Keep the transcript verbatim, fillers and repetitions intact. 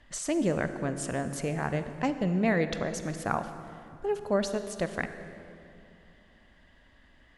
Singular coincidence, he added. I've been married twice myself, but of course that's different.